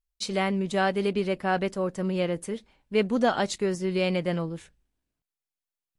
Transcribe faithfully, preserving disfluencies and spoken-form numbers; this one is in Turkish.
çilen mücadele bir rekabet ortamı yaratır ve bu da açgözlülüğe neden olur.